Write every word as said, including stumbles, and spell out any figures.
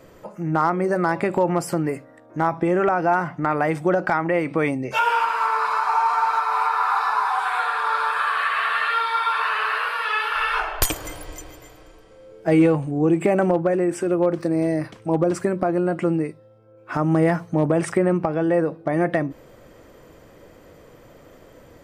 నా మీద నాకే కోపం వస్తుంది. నా పేరులాగా నా లైఫ్ కూడా కామెడీ అయిపోయింది. అయ్యో, ఊరికైనా మొబైల్ ఇసురు కొడుతూనే మొబైల్ స్క్రీన్ పగిలినట్లుంది. అమ్మయ్య, మొబైల్ స్క్రీన్ ఏం పగలలేదు, పైన టెంప్